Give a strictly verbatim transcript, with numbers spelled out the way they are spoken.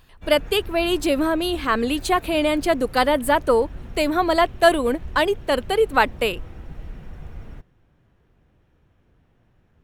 प्रत्येक वेळी जेव्हा मी हॅमलीच्या खेळण्यांच्या दुकानात जातो तेव्हा मला तरुण आणि तरतरीत वाटते.